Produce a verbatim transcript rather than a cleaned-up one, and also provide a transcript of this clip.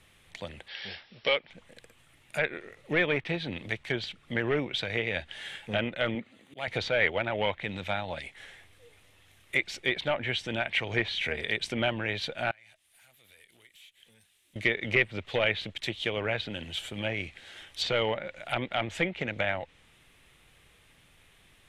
Scotland. Yeah. But uh, really it isn't, because my roots are here. Yeah. And, and like I say, when I walk in the valley, it's, it's not just the natural history, it's the memories I have of it, which yeah. give the place a particular resonance for me. So uh, I'm, I'm thinking about